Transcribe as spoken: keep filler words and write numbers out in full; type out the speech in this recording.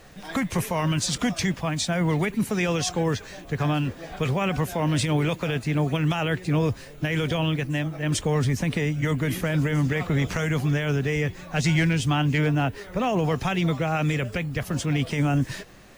Good performance. It's good two points now. We're waiting for the other scores to come in. But what a performance. You know, we look at it, you know, when Mallard, you know, Niall O'Donnell getting them, them scores, we think uh, your good friend Raymond Brake would be proud of him there the day uh, as a units man doing that. But all over, Paddy McGrath made a big difference when he came in.